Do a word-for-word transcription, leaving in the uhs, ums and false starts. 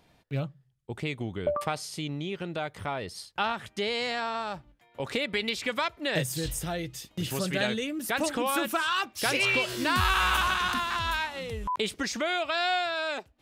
Ja. Okay, Google. Faszinierender Kreis. Ach, der... Okay, bin ich gewappnet. Es wird Zeit, dich von deinen Lebenspunkten zu verabschieden. Ganz kurz. Nein! Ich beschwöre...